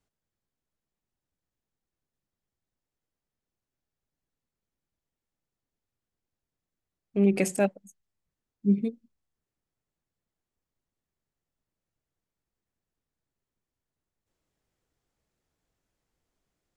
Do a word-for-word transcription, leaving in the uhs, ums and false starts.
¿Y qué estás? Ujú.